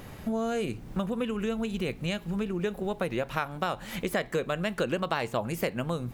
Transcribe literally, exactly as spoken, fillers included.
เว้ยมันพูดไม่รู้เรื่องว่าอีเด็กเนี้ยกูพูดไม่รู้เรื่องกูว่าไปเดี๋ยวจะพังเปล่าไอสัตว์เกิดมันแม่งเกิดเรื่องมาบ่ายสองนี่เสร็จนะมึง